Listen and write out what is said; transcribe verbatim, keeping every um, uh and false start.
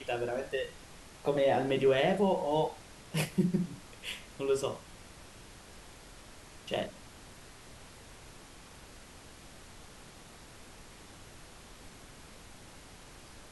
veramente come al Medioevo o non lo so. Cioè,